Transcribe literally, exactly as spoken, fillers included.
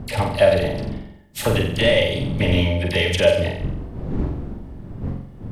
become evident for the day, meaning the day of judgment.